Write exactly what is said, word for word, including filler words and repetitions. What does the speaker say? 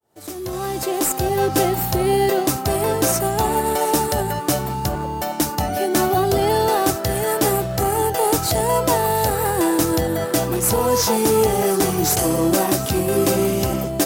Noites que eu prefiro pensar que não valeu a pena tanto te amar, mas hoje eu estou aqui.